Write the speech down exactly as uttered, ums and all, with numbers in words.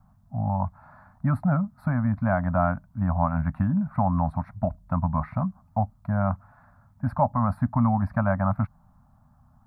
Och just nu så är vi i ett läge där vi har en rekyl från någon sorts botten på börsen. Och eh, det skapar de här psykologiska lägena för